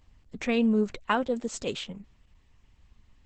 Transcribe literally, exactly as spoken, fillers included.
The train moved out of the station.